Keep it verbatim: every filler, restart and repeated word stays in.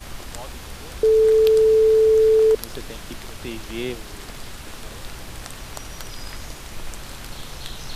Você tem que proteger